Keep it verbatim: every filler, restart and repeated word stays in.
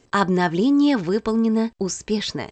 Обновление выполнено успешно.